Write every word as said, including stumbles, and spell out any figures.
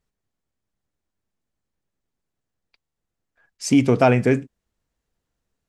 Sí, total. Entonces,